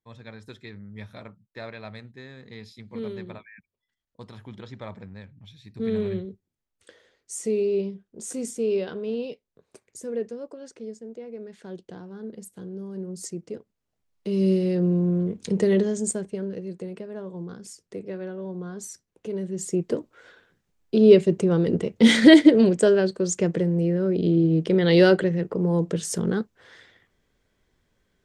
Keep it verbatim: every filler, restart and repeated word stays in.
vamos a sacar de esto es que viajar te abre la mente, es importante para Mm, ver otras culturas y para aprender. No sé si tú opinas lo mismo. mm. Sí, sí, sí. A mí, sobre todo cosas que yo sentía que me faltaban estando en un sitio. Em, tener esa sensación de decir, tiene que haber algo más, tiene que haber algo más que necesito. Y efectivamente, muchas de las cosas que he aprendido y que me han ayudado a crecer como persona